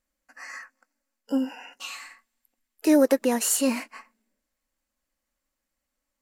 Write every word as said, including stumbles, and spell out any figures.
嗯，对我的表现。